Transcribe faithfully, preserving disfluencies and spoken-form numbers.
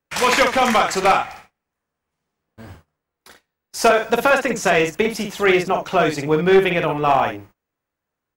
What's your comeback to that? So the first thing to say is B B C Three is not closing, we're moving it online.